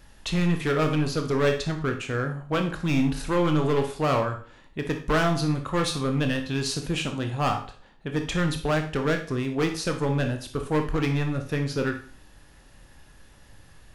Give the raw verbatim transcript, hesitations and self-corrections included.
ten. If your oven is of the right temperature, when cleaned, throw in a little flour. If it browns in the course of a minute, it is sufficiently hot. If it turns black directly, wait several minutes before putting in the things that are